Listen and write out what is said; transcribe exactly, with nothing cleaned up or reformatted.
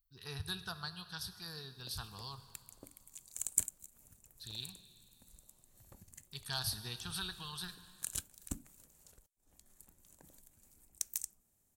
Es del tamaño casi que de El Salvador. ¿Sí? Y casi. De hecho se le conoce